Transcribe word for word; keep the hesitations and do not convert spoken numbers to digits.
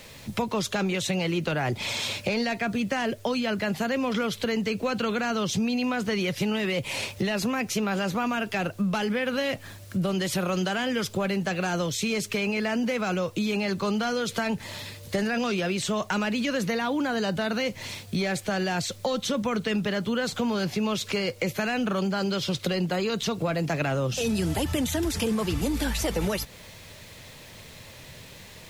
Pocos cambios en el litoral. En la capital hoy alcanzaremos los treinta y cuatro grados, mínimas de diecinueve. Las máximas las va a marcar Valverde, donde se rondarán los cuarenta grados. Y es que en el Andévalo y en el Condado están... Tendrán hoy aviso amarillo desde la una de la tarde y hasta las ocho por temperaturas, como decimos, que estarán rondando esos treinta y ocho, cuarenta grados. En Hyundai pensamos que el movimiento se demuestra.